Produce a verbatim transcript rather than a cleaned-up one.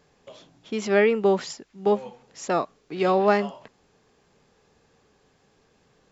He's wearing both both sock your one